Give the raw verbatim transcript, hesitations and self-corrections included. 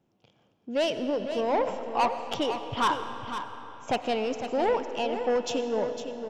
Redwood Grove, Orchid Park Secondary School and Ho Chin Road.